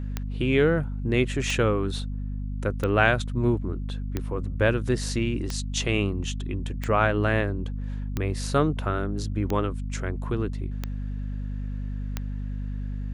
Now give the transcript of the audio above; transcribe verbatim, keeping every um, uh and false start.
Here, nature shows that the last movement before the bed of the sea is changed into dry land may sometimes be one of tranquility.